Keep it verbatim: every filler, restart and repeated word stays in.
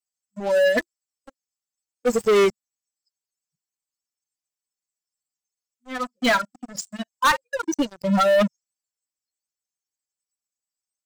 more physically. Yeah, yeah, I think I'll just leave it to her.